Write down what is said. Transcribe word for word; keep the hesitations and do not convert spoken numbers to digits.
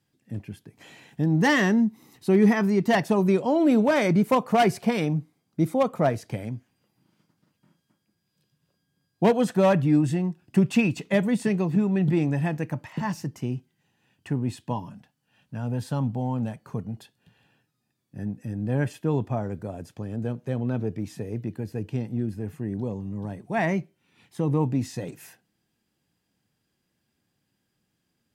Interesting. And then, so you have the attack. So the only way, before Christ came, before Christ came, what was God using to teach every single human being that had the capacity to respond? Now, there's some born that couldn't, and, and they're still a part of God's plan. They, they will never be saved because they can't use their free will in the right way, so they'll be safe.